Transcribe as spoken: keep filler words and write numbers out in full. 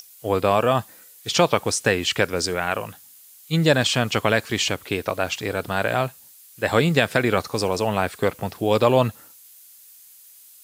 oldalra, és csatlakozz te is kedvező áron. Ingyenesen csak a legfrissebb két adást éred már el, de ha ingyen feliratkozol az onlifekör pont hu oldalon,